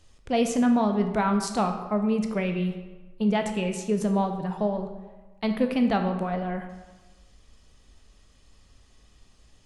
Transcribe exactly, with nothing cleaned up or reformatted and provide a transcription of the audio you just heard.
Place in a mold with brown stock or meat gravy. In that case, use a mold with a hole, and cook in double boiler.